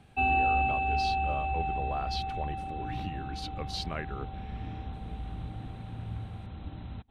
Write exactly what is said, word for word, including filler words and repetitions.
about this uh, over the last twenty-four years of Snyder.